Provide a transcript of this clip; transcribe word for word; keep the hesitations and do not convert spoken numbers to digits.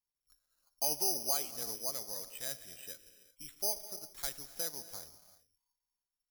Although White never won a world championship, he fought for the title several times.